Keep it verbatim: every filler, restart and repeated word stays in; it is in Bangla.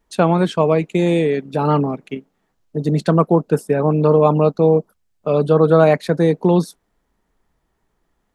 হচ্ছে আমাদের সবাইকে জানানো আর কি এই জিনিসটা আমরা করতেছি। এখন ধরো আমরা তো আহ, ধরো যারা একসাথে ক্লোজ